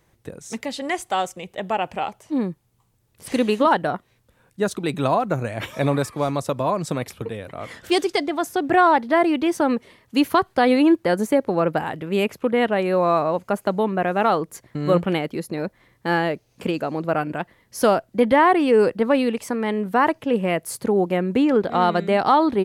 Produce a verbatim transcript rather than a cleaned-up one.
Men kanske nästa avsnitt är bara prat. Mm. Skulle du bli glad då? Jag skulle bli gladare än om det skulle vara en massa barn som exploderar. För jag tyckte att det var så bra. Det där är ju det som vi fattar ju inte. Alltså se på vår värld. Vi exploderar ju och, och kastar bomber överallt. Mm. Vår planet just nu. Äh, krigar mot varandra. Så det där är ju, det var ju liksom en verklighetstrogen bild mm. av att det är aldrig